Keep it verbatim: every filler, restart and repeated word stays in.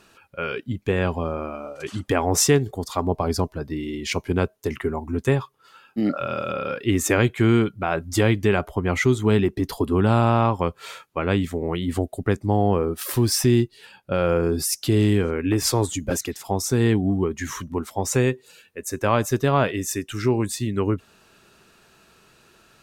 euh, hyper, euh, hyper ancienne, contrairement par exemple à des championnats tels que l'Angleterre. Mmh. Euh, et c'est vrai que bah, direct dès la première chose, ouais, les pétrodollars, euh, voilà, ils vont, ils vont complètement euh, fausser euh, ce qu'est euh, l'essence du basket français ou euh, du football français, et cetera, et cetera. Et c'est toujours aussi une rupture